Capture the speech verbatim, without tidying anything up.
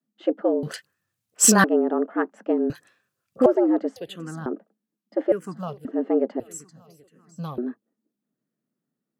She pulled, snagging it on cracked skin, causing her to switch on the lamp, to feel for blood with her fingertips. None.